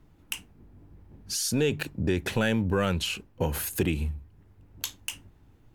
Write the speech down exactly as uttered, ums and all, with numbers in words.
Snake dey climb branch of tree.